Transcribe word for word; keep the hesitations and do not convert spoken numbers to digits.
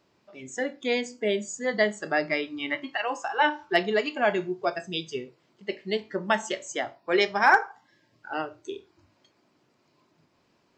pensel case, pensel dan sebagainya. Nanti tak rosak lah. Lagi-lagi kalau ada buku atas meja. Kita kena kemas siap-siap. Boleh faham? Okey.